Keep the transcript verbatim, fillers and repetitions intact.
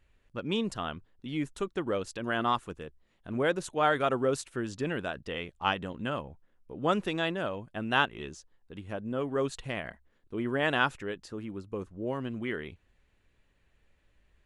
But meantime, the youth took the roast and ran off with it, and where the squire got a roast for his dinner that day, I don't know. But one thing I know, and that is, that he had no roast hare, though he ran after it till he was both warm and weary.